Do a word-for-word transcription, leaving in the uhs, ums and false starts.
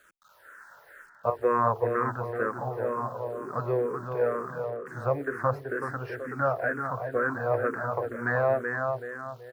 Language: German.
Aber Ronaldo ist der Horror. Also der zusammengefasst bessere Spieler, einfach weil er halt einfach mehr